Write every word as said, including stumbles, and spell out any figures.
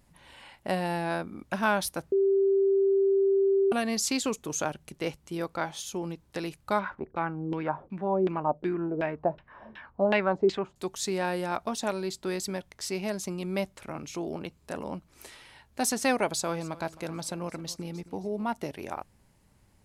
Äh, haastat. Tällainen sisustusarkkitehti, joka suunnitteli kahvikannuja, voimalapylväitä, laivan sisustuksia ja osallistui esimerkiksi Helsingin metron suunnitteluun. Tässä seuraavassa ohjelmakatkelmassa Nurmesniemi puhuu materiaalista.